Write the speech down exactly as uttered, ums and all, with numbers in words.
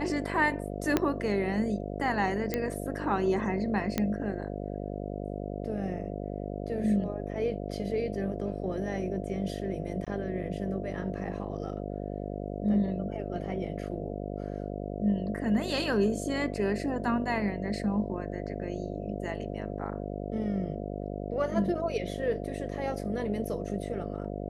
但是他最后给人带来的这个思考也还是蛮深刻的。对，就是说他一其实一直都活在一个监视里面，他的人生都被安排好了，大家都配合他演出。嗯，可能也有一些折射当代人的生活的这个意义在里面吧。嗯，不过他最后也是，就是他要从那里面走出去了嘛，